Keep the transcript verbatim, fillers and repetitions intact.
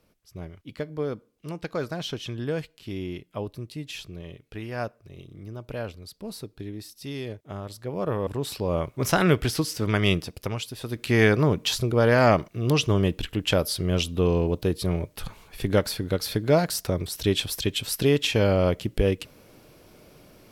с нами. И как бы, ну, такой, знаешь, очень легкий, аутентичный, приятный, ненапряжный способ перевести а, разговор в русло эмоционального присутствия в моменте, потому что все-таки, ну, честно говоря, нужно уметь переключаться между вот этим вот фигакс, фигакс, фигакс, там, встреча, встреча, встреча, кей пи ай,